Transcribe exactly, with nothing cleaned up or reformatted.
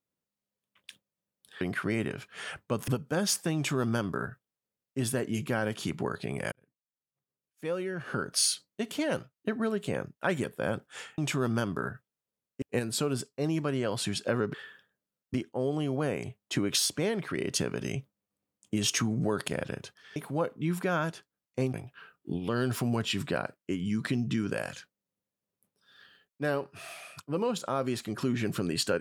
being creative. But the best thing to remember is that you got to keep working at it. Failure hurts. It can. It really can. I get that. To remember, and so does anybody else who's ever been. The only way to expand creativity is to work at it. Take what you've got and learn from what you've got. You can do that. Now, the most obvious conclusion from these studies